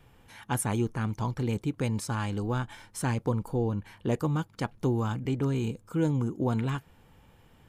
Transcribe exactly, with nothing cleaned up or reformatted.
อาศัยอยู่ตามท้องทะเลที่เป็นทรายหรือว่าทรายปนโคลนและก็มักจับตัวได้ด้วยเครื่องมืออวนลาก